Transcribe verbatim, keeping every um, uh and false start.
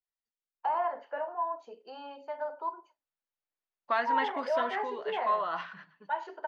Era, tipo, era um monte. E sendo tudo, tipo, Quase uma é, eu excursão até achei esco- que era. escolar. Mas, tipo,